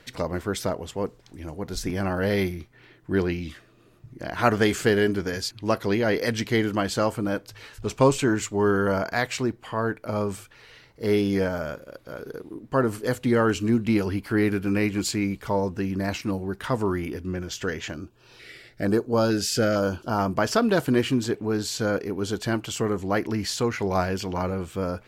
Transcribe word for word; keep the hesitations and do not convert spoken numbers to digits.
Club. My first thought was, what, you know, what does the N R A really, how do they fit into this? Luckily, I educated myself in that those posters were uh, actually part of a uh, uh, part of F D R's New Deal. He created an agency called the National Recovery Administration. And it was, uh, um, by some definitions, it was uh, it was an attempt to sort of lightly socialize a lot of uh,